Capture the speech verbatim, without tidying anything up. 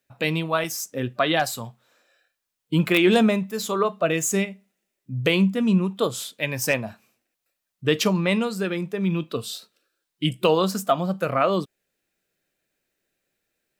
Pennywise el payaso, increíblemente solo aparece veinte minutos en escena. De hecho, menos de veinte minutos. Y todos estamos aterrados.